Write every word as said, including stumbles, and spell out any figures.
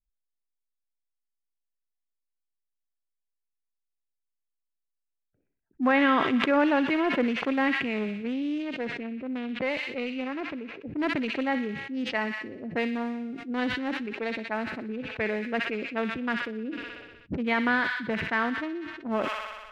Bueno, yo la última película que vi recientemente eh, era una peli- es una película viejita, que, o sea, no, no es una película que acaba de salir, pero es la que la última que vi. Se llama The Fountain o